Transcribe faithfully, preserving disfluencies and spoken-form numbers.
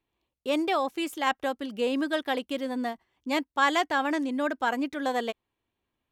എൻറെ ഓഫീസ് ലാപ്ടോപ്പിൽ ഗെയിമുകൾ കളിക്കരുതെന്ന് ഞാൻ പലതവണ നിന്നോട് പറഞ്ഞിട്ടുള്ളതല്ലേ.